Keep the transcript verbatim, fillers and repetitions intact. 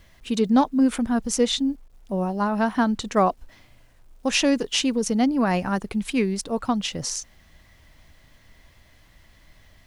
She did not move from her position, or allow her hand to drop, or show that she was in any way either confused or conscious.